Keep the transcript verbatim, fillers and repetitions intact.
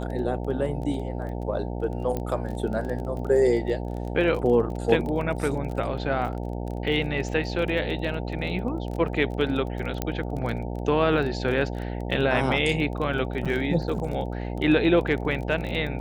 la, pues, la indígena, el cual pues nunca mencionan el nombre de ella. Pero por, por... tengo una pregunta, o sea, en esta historia ella no tiene hijos, porque pues lo que uno escucha como en todas las historias, en la de ah. México, en lo que yo he visto como y lo, y lo que cuentan en